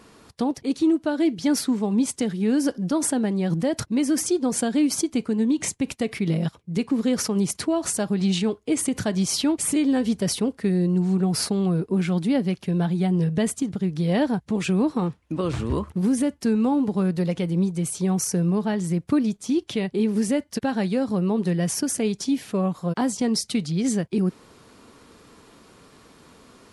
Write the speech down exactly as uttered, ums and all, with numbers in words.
et qui nous paraît bien souvent mystérieuse dans sa manière d'être, mais aussi dans sa réussite économique spectaculaire. Découvrir son histoire, sa religion et ses traditions, c'est l'invitation que nous vous lançons aujourd'hui avec Marianne Bastide-Bruguière. Bonjour. Bonjour. Vous êtes membre de l'Académie des sciences morales et politiques et vous êtes par ailleurs membre de la Society for Asian Studies et